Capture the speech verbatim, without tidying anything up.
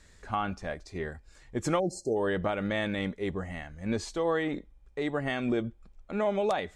context here. It's an old story about a man named Abraham. In the story, Abraham lived a normal life.